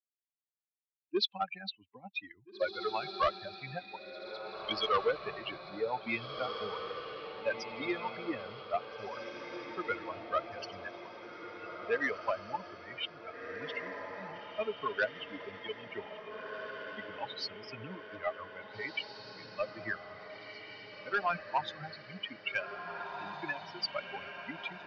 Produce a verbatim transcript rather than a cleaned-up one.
This podcast was brought to you by Better Life Broadcasting Network. Visit our webpage at B L B N dot org. That's B L B N dot org for Better Life Broadcasting Network. There you'll find more information about the ministry and other programs we think you'll enjoy. You can also send us a note via our webpage. We'd love to hear from you. Better Life also has a YouTube channel that you can access by going to YouTube.